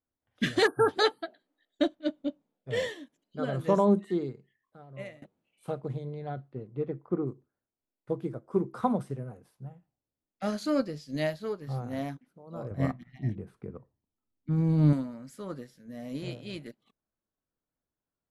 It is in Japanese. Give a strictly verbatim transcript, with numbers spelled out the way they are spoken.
やっぱり。ええ、そうなんですね。だからそのうちあのええ。作品になって出てくる時が来るかもしれないですね。あ、そうですねそうですはい。ね。そうなれほんと、ええ。ばいいですけど。うーん、そうですね。いいいいええ。で